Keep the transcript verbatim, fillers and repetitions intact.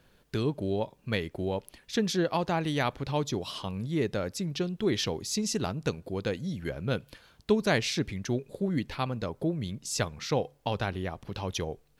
德国、美国，甚至澳大利亚葡萄酒行业的竞争对手新西兰等国的议员们，都在视频中呼吁他们的公民享受澳大利亚葡萄酒。